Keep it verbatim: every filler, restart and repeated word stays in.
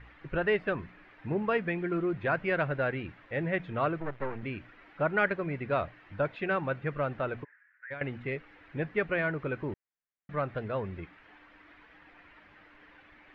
ఈ ప్రదేశం ముంబై బెంగళూరు జాతీయ రహదారి ఎన్హెచ్ నాలుగు వద్ద ఉండి కర్ణాటక మీదుగా దక్షిణ మధ్య ప్రాంతాలకు ప్రయాణించే నిత్య ప్రయాణికులకు ప్రాంతంగా ఉంది.